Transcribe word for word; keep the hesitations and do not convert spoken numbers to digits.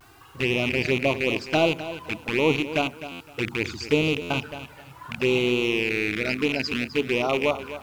de gran reserva forestal, ecológica, ecosistémica, de grandes nacimientos de agua